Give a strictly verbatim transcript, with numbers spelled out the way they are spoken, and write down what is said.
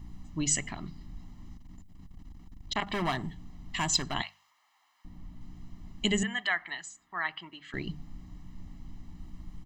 we succumb. Chapter one. Passerby. It is in the darkness where I can be free.